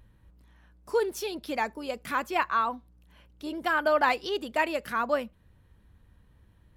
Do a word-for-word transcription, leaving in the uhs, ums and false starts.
困醒起来，规个骹只后，紧甲落来，倚伫甲你的骹尾。